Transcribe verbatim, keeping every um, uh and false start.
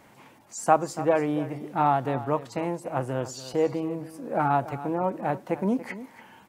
subsidiary uh, the blockchains as a shading uh, techno uh, technique